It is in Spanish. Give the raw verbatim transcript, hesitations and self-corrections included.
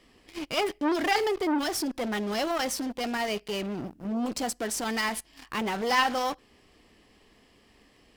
Es, no, realmente no es un tema nuevo, es un tema de que m- muchas personas han hablado.